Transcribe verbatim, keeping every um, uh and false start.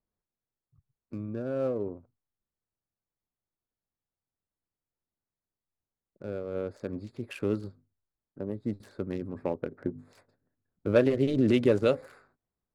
No. Euh, ça me dit quelque chose. La maladie du sommeil, bon, je me rappelle plus. Valérie Legazov.